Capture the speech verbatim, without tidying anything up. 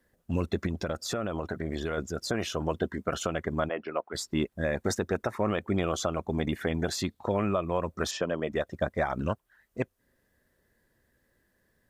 molte più interazioni, molte più visualizzazioni, ci sono molte più persone che maneggiano questi, eh, queste piattaforme e quindi non sanno come difendersi con la loro pressione mediatica che hanno.